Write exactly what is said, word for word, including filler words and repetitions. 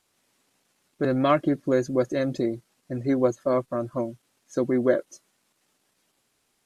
But the market-place was empty, and he was far from home, so we wept.